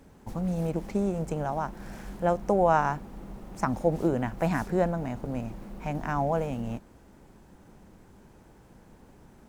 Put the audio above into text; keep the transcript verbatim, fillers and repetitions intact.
ก็มีมีทุกที่จริงๆแล้วอ่ะแล้วตัวสังคมอื่นอ่ะไปหาเพื่อนบ้างไหมคุณเมย์แฮงเอาท์อะไรอย่างงี้